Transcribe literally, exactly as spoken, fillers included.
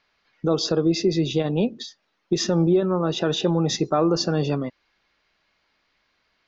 dels servicis higiènics i s'envien a la xarxa municipal de sanejament.